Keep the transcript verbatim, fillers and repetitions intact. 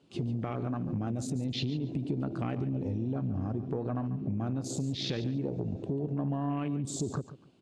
ഉണ്ടാകണം. മനസ്സിനെ ക്ഷീണിപ്പിക്കുന്ന കാര്യങ്ങൾ എല്ലാം മാറിപ്പോകണം. മനസ്സും ശരീരവും പൂർണ്ണമായും സുഖ